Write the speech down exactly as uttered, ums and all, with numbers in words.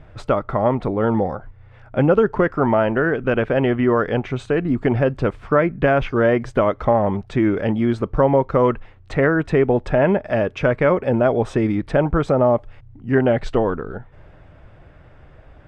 dot com to learn more. Another quick reminder that if any of you are interested, you can head to fright dash rags dot com to and use the promo code terror table ten at checkout, and that will save you ten percent off your next order.